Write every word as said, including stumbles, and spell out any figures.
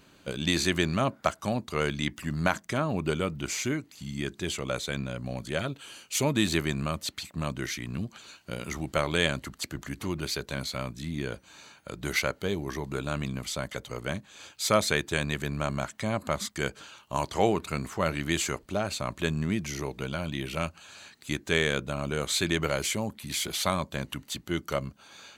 Les événements, par contre, les plus marquants, au-delà de ceux qui étaient sur la scène mondiale, sont des événements typiquement de chez nous. Euh, je vous parlais un tout petit peu plus tôt de cet incendie euh, de Chapais au jour de l'an mille neuf cent quatre-vingts. Ça, ça a été un événement marquant parce que, entre autres, une fois arrivés sur place, en pleine nuit du jour de l'an, les gens qui étaient dans leur célébration, qui se sentent un tout petit peu comme